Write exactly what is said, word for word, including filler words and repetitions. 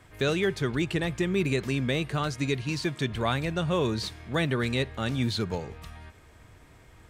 Failure to reconnect immediately may cause the adhesive to dry in the hose, rendering it unusable.